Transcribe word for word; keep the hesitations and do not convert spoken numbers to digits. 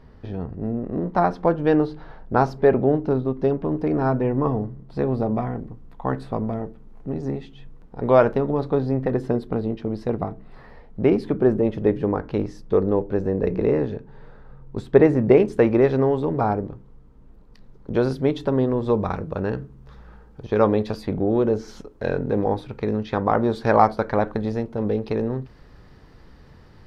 Não tá, você pode ver nos, nas perguntas do templo, não tem nada, irmão. Você usa barba? Corte sua barba. Não existe. Agora, tem algumas coisas interessantes para a gente observar. Desde que o presidente David Mackay se tornou presidente da igreja, os presidentes da igreja não usam barba. Joseph Smith também não usou barba, né? Geralmente as figuras é, demonstram que ele não tinha barba, e os relatos daquela época dizem também que ele não...